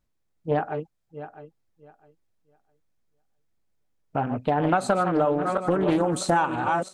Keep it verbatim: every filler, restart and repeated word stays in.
يا أي يا أي فاهمك، يعني مثلا لو كل يوم ساعة